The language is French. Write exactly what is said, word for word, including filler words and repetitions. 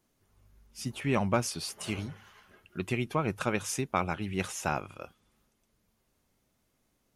Situé en Basse-Styrie, le territoire est traversé par la rivière Save.